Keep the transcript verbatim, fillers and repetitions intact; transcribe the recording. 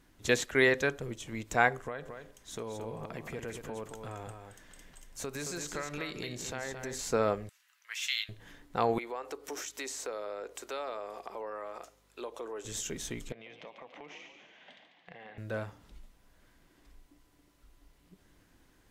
just created, which we tagged, right? So, so I P address port. Uh, so this so is this currently is currently inside, inside this um, machine. Now we want to push this uh, to the uh, our uh, local registry. So you can use docker push and uh,